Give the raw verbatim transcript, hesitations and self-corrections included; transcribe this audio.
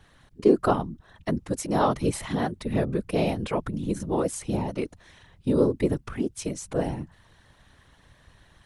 "Do come," and putting out his hand to her bouquet and dropping his voice, he added, "You will be the prettiest there."